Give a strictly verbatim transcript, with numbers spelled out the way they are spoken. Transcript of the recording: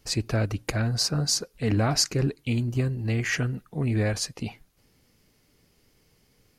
Università di Kansas e l'Haskell Indian Nation University.